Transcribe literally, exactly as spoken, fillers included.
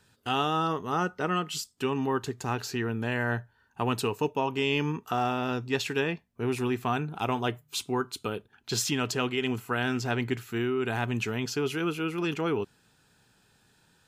Uh, I don't know, just doing more TikToks here and there. I went to a football game uh, yesterday. It was really fun. I don't like sports, but just, you know, tailgating with friends, having good food, having drinks. It was, it was, it was really enjoyable.